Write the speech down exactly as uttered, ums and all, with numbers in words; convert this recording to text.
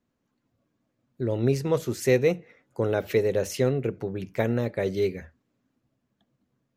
Lo mismo sucede con la Federación Republicana Gallega.